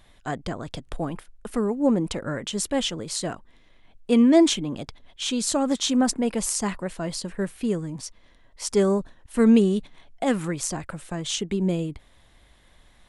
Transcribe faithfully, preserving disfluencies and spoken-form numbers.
A delicate point for a woman to urge, especially so. In mentioning it, she saw that she must make a sacrifice of her feelings. Still, for me, every sacrifice should be made.